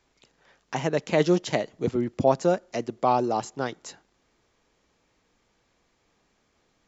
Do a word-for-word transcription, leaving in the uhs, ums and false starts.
I had a casual chat with a reporter at the bar last night